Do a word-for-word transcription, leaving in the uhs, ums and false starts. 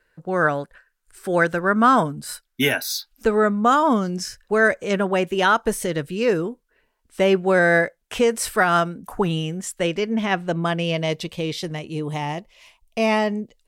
world for the Ramones. Yes. The Ramones were, in a way, the opposite of you. They were kids from Queens. They didn't have the money and education that you had. And